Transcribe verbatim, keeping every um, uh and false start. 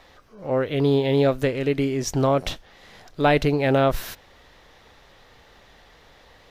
or any any of the L E D is not lighting enough,